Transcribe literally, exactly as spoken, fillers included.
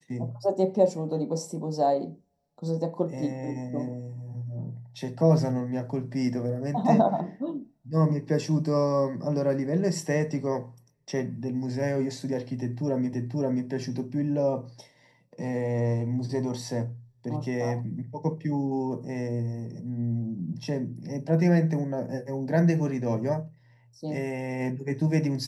E Sì. cosa ti è piaciuto di questi musei? Cosa ti ha colpito di più? Ehm, ceh cosa non mi ha colpito? Veramente no, mi è piaciuto allora a livello estetico, ceh del museo io studio architettura, mitettura, mi è piaciuto più il ehm, Musée d'Orsay, perché Okay. un poco più ehm, ceh è praticamente un è è un grande corridoio, Sì. ehm, dove tu vedi un